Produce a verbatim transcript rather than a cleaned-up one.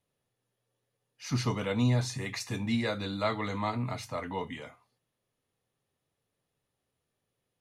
Su soberanía se extendía del lago Lemán hasta Argovia.